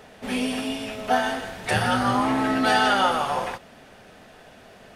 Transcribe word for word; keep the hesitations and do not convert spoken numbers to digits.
me back down now.